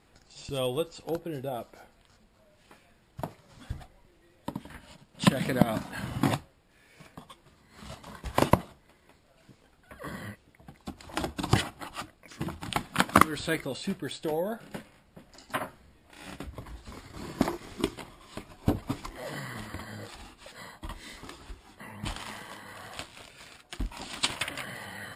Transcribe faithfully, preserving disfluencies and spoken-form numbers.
So let's open it up. Check it out. Motorcycle Superstore.